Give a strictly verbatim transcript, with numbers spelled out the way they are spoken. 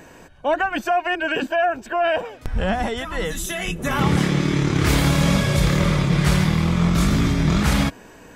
I got myself into this fair and square. Yeah, you did.